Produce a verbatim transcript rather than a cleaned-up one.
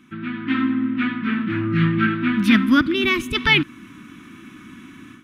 जब वो अपने रास्ते पर